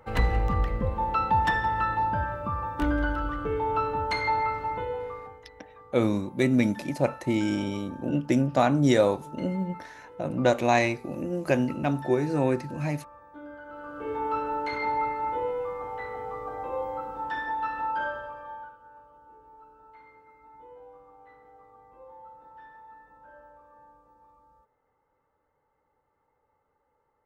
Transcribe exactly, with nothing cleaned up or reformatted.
Ừ, bên mình kỹ thuật thì cũng tính toán nhiều, cũng ờ, đợt này cũng gần những năm cuối rồi thì cũng hay.